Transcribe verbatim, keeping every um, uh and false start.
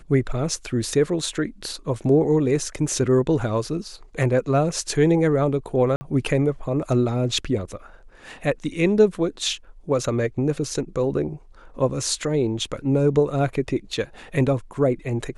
We passed through several streets of more or less considerable houses, and at last, turning around a corner, we came upon a large piazza, at the end of which was a magnificent building of a strange but noble architecture and of great antiquity.